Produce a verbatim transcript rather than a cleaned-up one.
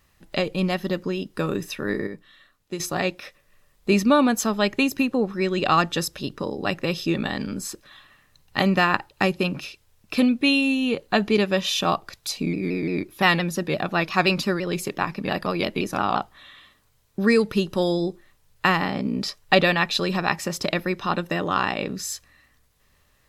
inevitably go through this, like, these moments of, like, these people really are just people, like, they're humans. And that, I think, can be a bit of a shock to fandoms, a bit of, like, having to really sit back and be like, oh, yeah, these are real people and I don't actually have access to every part of their lives.